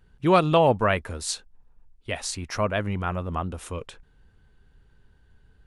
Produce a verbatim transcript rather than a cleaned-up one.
You are lawbreakers. Yes, he trod every man of them underfoot.